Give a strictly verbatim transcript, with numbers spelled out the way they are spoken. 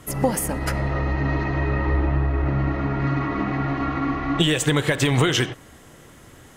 Способ. Если мы хотим выжить,